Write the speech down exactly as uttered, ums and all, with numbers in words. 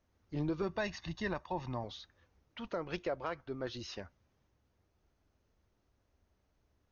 Il ne veut pas expliquer la provenance, tout un bric-à-brac de magicien.